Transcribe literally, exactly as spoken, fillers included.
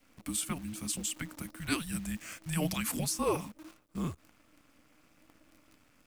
peut se faire d'une façon spectaculaire. Il y a des, des André Frossard. Hein.